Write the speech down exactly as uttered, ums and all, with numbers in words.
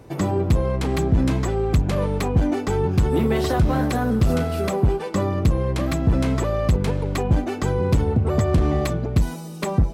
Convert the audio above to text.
Nimeshapata mchuchu.